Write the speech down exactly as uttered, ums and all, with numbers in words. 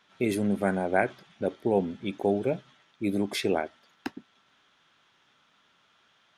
És un vanadat de plom i coure hidroxilat.